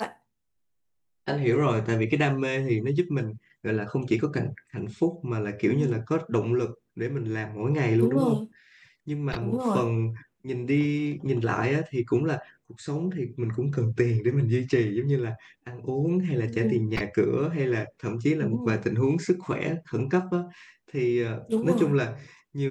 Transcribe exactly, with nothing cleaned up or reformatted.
Anh hiểu rồi, tại vì cái đam mê thì nó giúp mình gọi là không chỉ có cảnh hạnh phúc mà là kiểu như là có động lực để mình làm mỗi ngày luôn, Đúng đúng không? rồi, Nhưng mà đúng một rồi. phần nhìn đi nhìn lại á, thì cũng là cuộc sống thì mình cũng cần tiền để mình duy trì, giống như là ăn uống hay là trả tiền Ừ, nhà cửa, hay là thậm chí là một đúng vài rồi, tình huống sức khỏe khẩn cấp á. Thì ờ, đúng nói chung rồi. là nhiều